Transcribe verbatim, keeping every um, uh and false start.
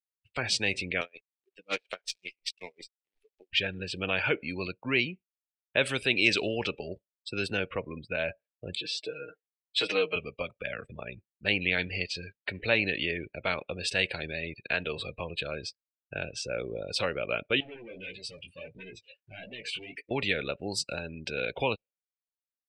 fascinating guy with the most fascinating stories in football journalism, and I hope you will agree. Everything is audible, so there's no problems there. I just, uh, just a little bit of a bugbear of mine. Mainly, I'm here to complain at you about a mistake I made and also apologise. Uh, so, uh, sorry about that. But you really won't notice after five minutes. Uh, next week, audio levels and uh, quality